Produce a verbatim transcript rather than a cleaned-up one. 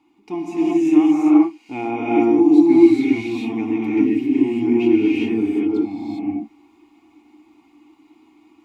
Tant de séries, ça, euh, parce que je suis en train de regarder quelques vidéos, je vais chercher.